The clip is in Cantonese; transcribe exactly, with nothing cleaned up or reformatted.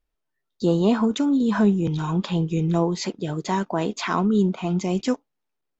爺爺好鍾意去元朗瓊園路食油炸鬼炒麵艇仔粥